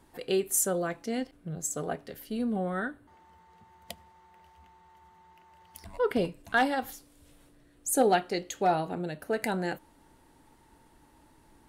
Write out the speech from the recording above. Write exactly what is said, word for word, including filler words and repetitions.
Eight selected. I'm going to select a few more. Okay, I have selected twelve. I'm going to click on that.